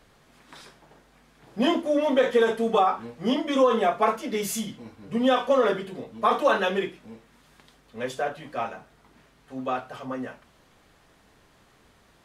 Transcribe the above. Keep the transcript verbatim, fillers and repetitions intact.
nin ku mun be kele Touba nin biro nya parti de ici dunia kono la bitumo partout en Amérique nga statut kala Touba taxamanya